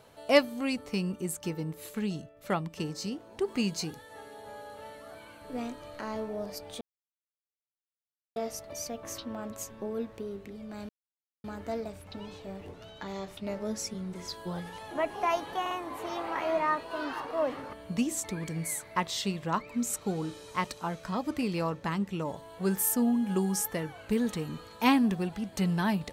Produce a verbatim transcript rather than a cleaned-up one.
Everything is given free from K G to P G. When I was just six months old baby, my mother left me here. I have never seen this world. But I can see my Rakum school. These students at Sri Rakum School at Arkavati Bangalore will soon lose their building and will be denied